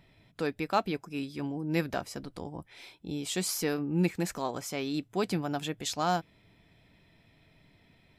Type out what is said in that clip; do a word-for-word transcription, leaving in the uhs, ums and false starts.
той пікап, який йому не вдався до того. І щось в них не склалося. І потім вона вже пішла